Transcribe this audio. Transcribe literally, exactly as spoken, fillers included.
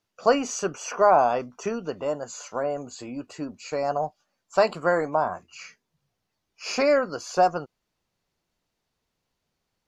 Please subscribe to the Dennis Ramsey YouTube channel. Thank you very much. Share the seventh